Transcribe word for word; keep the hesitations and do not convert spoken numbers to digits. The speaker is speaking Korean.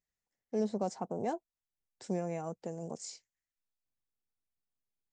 일루수가 작으면 두 명이 아웃되는 거지.